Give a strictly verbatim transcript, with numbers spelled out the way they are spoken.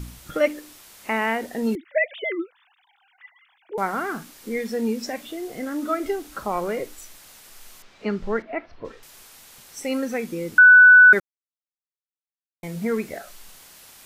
Click Add a New Section. Voila! Here's a new section, and I'm going to call it Import Export. Same as I did. And here we go.